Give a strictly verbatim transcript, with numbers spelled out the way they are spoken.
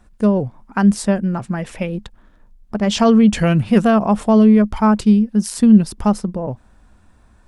Go, uncertain of my fate, but I shall return hither or follow your party as soon as possible."